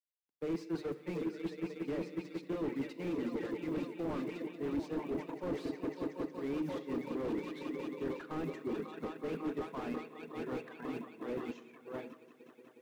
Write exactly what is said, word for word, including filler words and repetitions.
Faces or fingers, yes, still retain in their human form, they resemble corpses arranged in rows. Their contours are faintly defined and are kind of reddish red.